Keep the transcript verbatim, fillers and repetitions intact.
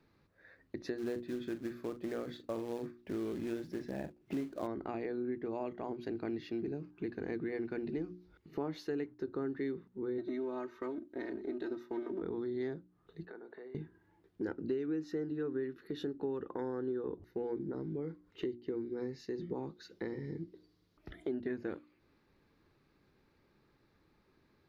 It says that you should be fourteen years old to use this app. Click on I agree to all terms and conditions below. Click on agree and continue. First select the country where you are from and enter the phone number over here. Click on OK. Now they will send you a verification code on your phone number. Check your message box and enter the